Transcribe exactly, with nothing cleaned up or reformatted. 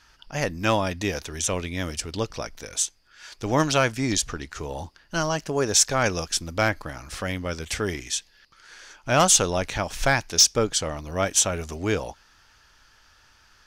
I had no idea the resulting image would look like this. The worm's eye view is pretty cool, and I like the way the sky looks in the background, framed by the trees. I also like how fat the spokes are on the right side of the wheel.